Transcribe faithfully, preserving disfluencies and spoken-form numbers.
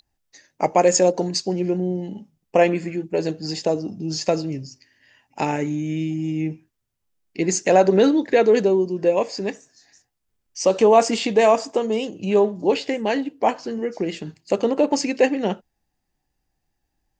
aparece ela como disponível no Prime Video, por exemplo, dos Estados, dos Estados Unidos. Aí eles, ela é do mesmo criador do, do The Office, né? Só que eu assisti The Office também e eu gostei mais de Parks and Recreation. Só que eu nunca consegui terminar.